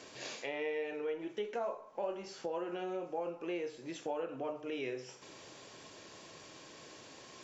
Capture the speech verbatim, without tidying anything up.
And when you take out all these foreigner born players, these foreign born players,